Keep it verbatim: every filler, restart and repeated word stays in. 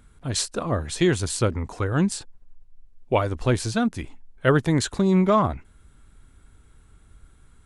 My stars, here's a sudden clearance. Why, the place is empty. Everything's clean gone.